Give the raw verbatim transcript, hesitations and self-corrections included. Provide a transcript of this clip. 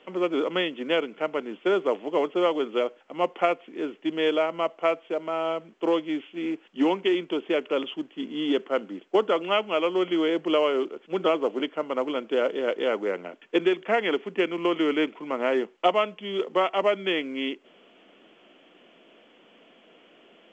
ama-engineering companies sezavuka ukuthi sebakwenza ama-parts ezitimela, ama-parts ama-trokisi, yonke into siyaqalisa ukuthi iye phambili. Kodwa nxa kungalaloliwe eBulawayo umuntu angazavula ikhampani akulanto eyakuya ngaphi. And likhangele futhi yena uloliwe le ngikhuluma ngayo abantu abanengi